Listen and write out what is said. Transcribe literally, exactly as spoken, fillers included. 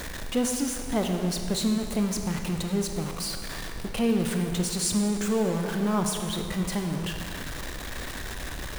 Just as the peddler was putting the things back into his box, the Caliph noticed a small drawer and asked what it contained.